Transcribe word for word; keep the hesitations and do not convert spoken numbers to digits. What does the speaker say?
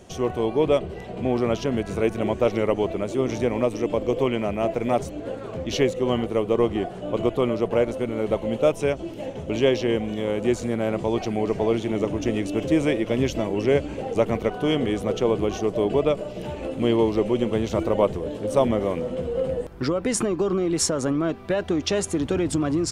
четвёртого года мы уже начнем эти строительно-монтажные работы. На сегодняшний день у нас уже подготовлено на тринадцать и шесть километров дороги, подготовлена уже проектно-сметная документация. В ближайшие десять дней, наверное, получим уже положительное заключение экспертизы и, конечно, уже законтрактуем, и с начала две тысячи двадцать четвёртого года мы его уже будем, конечно, отрабатывать. Это самое главное. Живописные горные леса занимают пятую часть территории Цумадинска.